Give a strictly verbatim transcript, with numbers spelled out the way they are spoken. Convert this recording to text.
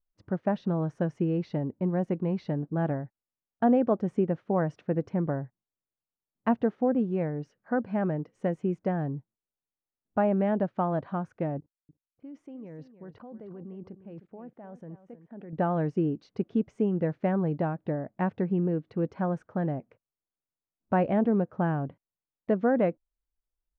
Professional Association in resignation letter. Unable to see the forest for the timber. After forty years, Herb Hammond says he's done. By Amanda Follett Hosgood. Two seniors were told they would need to pay four thousand six hundred dollars each to keep seeing their family doctor after he moved to a Telus clinic. By Andrew McLeod. The verdict.